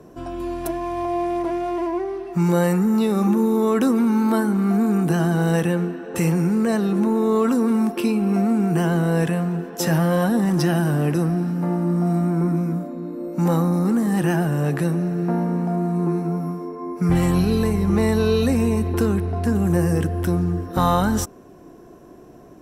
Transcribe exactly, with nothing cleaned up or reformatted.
മഞ്ഞുമൂടും മന്ദാരം തെന്നൽ മൂളും കിന്നാരം ചാഞ്ചാടും മൗനരാഗം മെല്ലെ മെല്ലെ തൊട്ടുണർത്തും ആ